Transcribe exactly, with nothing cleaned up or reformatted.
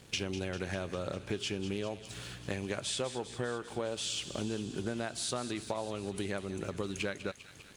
Him there to have a, a pitch-in meal, and we got several prayer requests, and then and then that Sunday following we'll be having uh, Brother Jack